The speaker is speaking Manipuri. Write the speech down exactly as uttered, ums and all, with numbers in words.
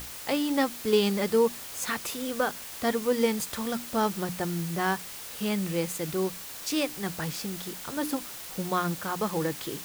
ꯑꯩꯅ ꯄ꯭ꯂꯦꯟ ꯑꯗꯨ ꯁꯥꯊꯤꯕ ꯇꯔꯕꯨꯂꯦꯟꯁ ꯊꯣꯛꯂꯛꯄ ꯃꯇꯝꯗ ꯍꯦꯟ ꯔꯦꯁ꯭ꯠ ꯑꯗꯨ ꯆꯦꯠꯅ ꯄꯥꯏꯁꯤꯟꯈꯤ ꯑꯃꯁꯨꯡ ꯍꯨꯃꯥꯡ ꯀꯥꯕ ꯍꯧꯔꯛꯈꯤ꯫